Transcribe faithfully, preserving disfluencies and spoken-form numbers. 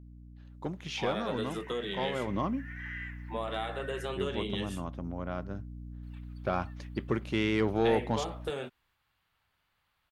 Como que chama? Morada das Andorinhas. Qual é o nome? Morada das Andorinhas. Eu vou tomar nota, Morada. Tá. E porque eu vou... É cons... importante.